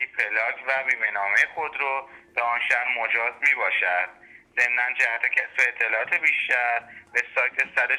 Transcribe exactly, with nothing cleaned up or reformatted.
پلاک و بیمه‌نامه خود رو به آن شهر مجاز می باشد. ضمناً جهت کسب اطلاعات بیشتر به سایت صد و